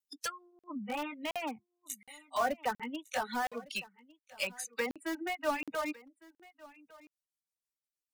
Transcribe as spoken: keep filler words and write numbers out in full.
तो मैं मैं और कहानी कहाँ रुकी? एक्सपेंसिव में जॉइंट ऑयल